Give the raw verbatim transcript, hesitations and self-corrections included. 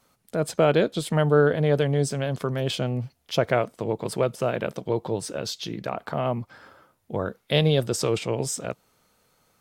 That's about it. Just remember, any other news and information, check out the Locals website at the locals s g dot com or any of the socials at